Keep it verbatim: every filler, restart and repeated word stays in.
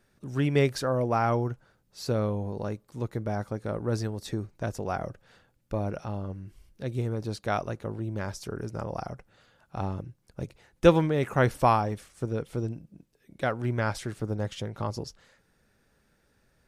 remakes are allowed. So like looking back, like a Resident Evil two, that's allowed. But um, a game that just got like a remastered is not allowed. Um, like Devil May Cry five for the for the got remastered for the next gen consoles.